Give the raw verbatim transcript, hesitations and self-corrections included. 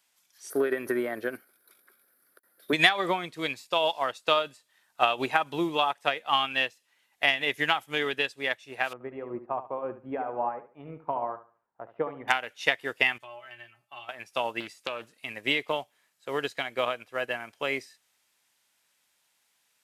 slid into the engine. We now we're going to install our studs. Uh, we have blue Loctite on this, and if you're not familiar with this, we actually have a video where we talk about a D I Y in car uh, showing you how to check your cam follower and then uh, install these studs in the vehicle. So we're just going to go ahead and thread them in place.